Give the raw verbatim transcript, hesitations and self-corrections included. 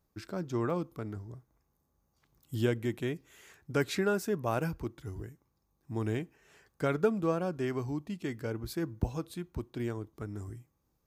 उसका जोड़ा उत्पन्न हुआ। यज्ञ के दक्षिणा से बारह पुत्र हुए। मुने कर्दम द्वारा देवहूति के गर्भ से बहुत सी पुत्रियां उत्पन्न हुई।